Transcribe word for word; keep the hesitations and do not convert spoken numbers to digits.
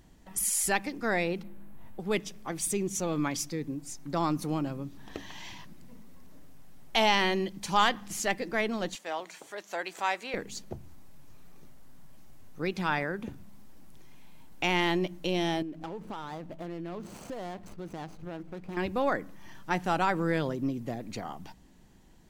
Second grade, which I've seen some of my students, Dawn's one of them, and taught second grade in Litchfield for thirty-five years. Retired, and in oh five and in oh six was asked to run for county board. I thought, I really need that job.